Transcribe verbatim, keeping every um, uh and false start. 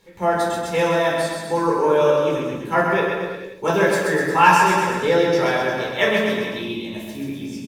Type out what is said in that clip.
Parts to tail lamps, motor oil, even the carpet. Whether it's for your classic or daily driver, get everything you need in a few easy